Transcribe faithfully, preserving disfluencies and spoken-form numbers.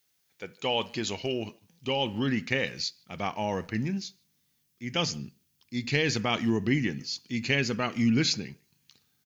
that God gives a whole, God really cares about our opinions. He doesn't. He cares about your obedience. He cares about you listening.